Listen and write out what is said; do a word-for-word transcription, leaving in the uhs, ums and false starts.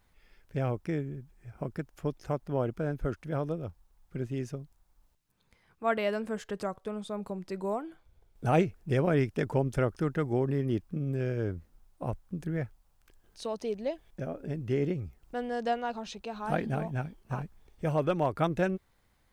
For jeg har ikke har ikke fått tatt vare på den første vi hadde, da, for å si det sånn. Var det den første traktoren som kom til gården? Nei, det var ikke. Det kom traktor til gården i nitten atten, tror jeg. Så tidlig? Ja, en D-ring. Men den er kanskje ikke her? Nei, nei, nei, nei. Jeg hadde maken til den.